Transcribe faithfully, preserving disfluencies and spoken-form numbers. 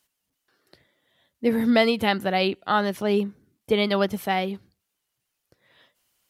There were many times that I honestly didn't know what to say.